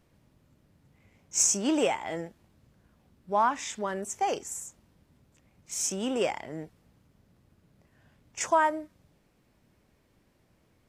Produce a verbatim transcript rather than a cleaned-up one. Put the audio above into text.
洗脸 wash one's face. 洗脸。穿